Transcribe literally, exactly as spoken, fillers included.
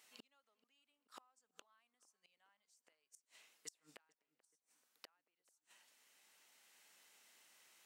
You know, the leading cause of blindness in the United States is from diabetes. Diabetes.